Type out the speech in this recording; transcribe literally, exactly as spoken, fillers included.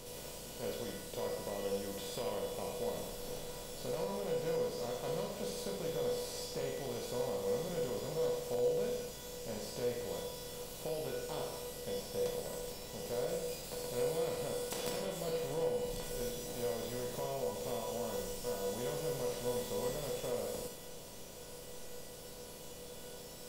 as we talked about and you saw in top one. So now what I'm going to do is, I, I'm not just simply going to staple this on. What I'm going to do is I'm going to fold it and staple it. Fold it up and staple it. Okay? And I want to have, I don't have much room. As, you know, as you recall on part one, uh, we don't have much room, so we're going to try to